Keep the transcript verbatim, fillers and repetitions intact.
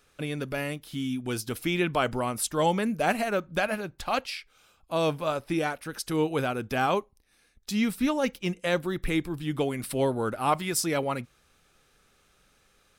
Money in the Bank, he was defeated by Braun Strowman. That had a that had a touch of uh, theatrics to it, without a doubt. Do you feel like in every pay-per-view going forward, obviously I want to